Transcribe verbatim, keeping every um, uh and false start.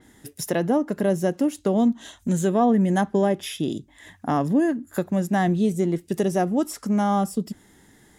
Пострадал как раз за то, что он называл имена палачей. Вы, как мы знаем, ездили в Петрозаводск на суд